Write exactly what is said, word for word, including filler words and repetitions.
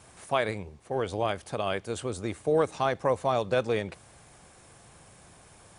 fighting for his life tonight. This was the fourth high-profile deadly encounter